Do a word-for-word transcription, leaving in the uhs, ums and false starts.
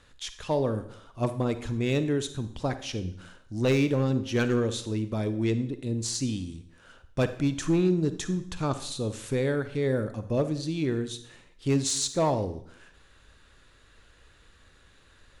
color of my commander's complexion laid on generously by wind and sea, but between the two tufts of fair hair above his ears, his skull,